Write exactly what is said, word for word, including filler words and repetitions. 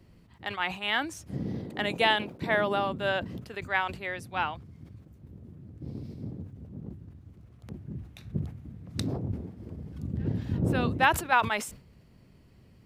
and my hands. And again, parallel the to the ground here as well. So that's about my